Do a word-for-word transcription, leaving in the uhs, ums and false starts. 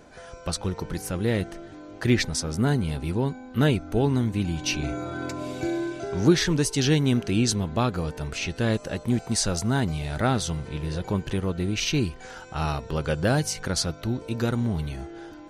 поскольку представляет Кришна-сознание в его наиполном величии. Высшим достижением теизма Бхагаватам считает отнюдь не сознание, разум или закон природы вещей, а благодать, красоту и гармонию,